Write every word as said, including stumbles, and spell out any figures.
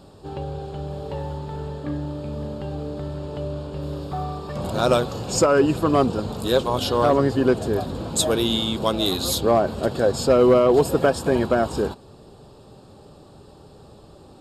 Hello. So, are you from London? Yep, I sure am. How long have you lived here? twenty-one years. Right, okay. So, uh, what's the best thing about it?